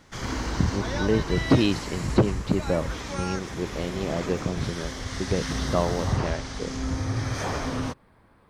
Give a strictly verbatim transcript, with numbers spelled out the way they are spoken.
Replace the T's in Tim Tebow's name with any other consonant to get the Star Wars character.